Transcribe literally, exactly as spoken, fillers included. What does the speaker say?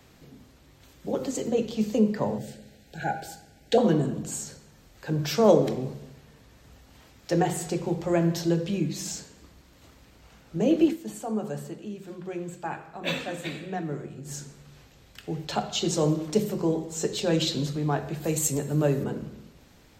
What does it make you think of? Perhaps dominance, control, domestic or parental abuse. Maybe for some of us it even brings back unpleasant memories or touches on difficult situations we might be facing at the moment.